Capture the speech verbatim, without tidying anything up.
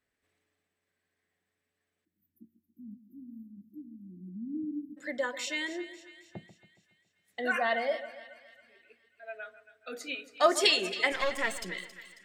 Production. And is that it? I don't know. O T. O T, and Old Testament.